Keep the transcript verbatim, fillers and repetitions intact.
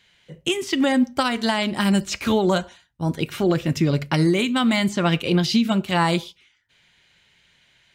Instagram timeline aan het scrollen. Want ik volg natuurlijk alleen maar mensen waar ik energie van krijg.